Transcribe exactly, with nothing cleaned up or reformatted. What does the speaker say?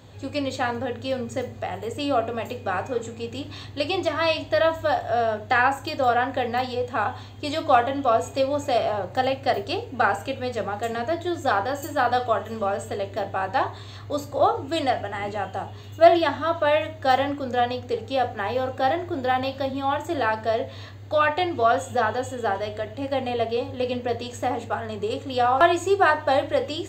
क्योंकि निशांत भट्ट की उनसे पहले से ही ऑटोमेटिक बात हो चुकी थी। लेकिन जहां एक तरफ टास्क के दौरान करना ये था कि जो कॉटन बॉल्स थे वो कलेक्ट करके बास्केट में जमा करना था, जो ज़्यादा से ज़्यादा कॉटन बॉल्स सेलेक्ट कर पाता उसको विनर बनाया जाता। वेल यहाँ पर करण कुंद्रा ने एक तिरकी अपनाई और करण कुंद्रा ने कहीं और से लाकर कॉटन बॉल्स ज़्यादा से ज़्यादा इकट्ठे करने लगे, लेकिन प्रतीक सहजपाल ने देख लिया और इसी बात पर प्रतीक